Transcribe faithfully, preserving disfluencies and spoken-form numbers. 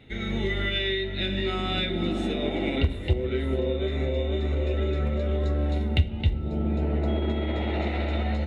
You were eight and I was only forty-one.